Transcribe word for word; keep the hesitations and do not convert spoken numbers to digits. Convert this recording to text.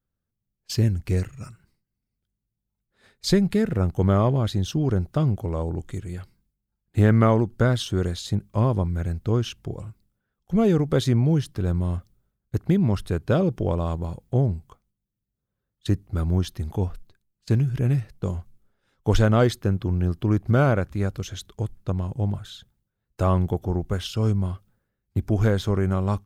Sen kerran. Sen kerran, kun mä avasin suuren tankolaulukirja, niin en mä ollut päässyt edes sin Aavanmeren toispuolella, kun mä jo rupesin muistelemaan, että millaista se tällä puolella onka. Sitten mä muistin kohta sen yhden ehtoon, kun sä naisten tunnilla tulit määrätietoisesti ottamaan omas. Tanko, kun rupesi soimaan, niin puheesorina lakka